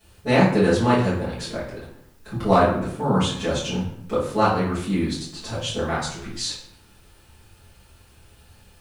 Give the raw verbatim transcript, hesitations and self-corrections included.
They acted as might have been expected, complied with the former suggestion, but flatly refused to touch their masterpiece.